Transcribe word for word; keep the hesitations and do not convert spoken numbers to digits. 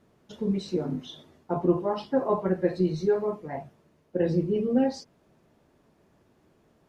les comissions, a proposta o per decisió del ple, presidint-les